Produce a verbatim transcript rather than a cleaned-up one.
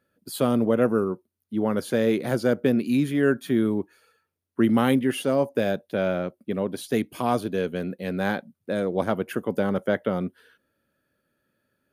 son, whatever you want to say. Has that been easier to remind yourself that, uh, you know, to stay positive and, and that, that will have a trickle down effect on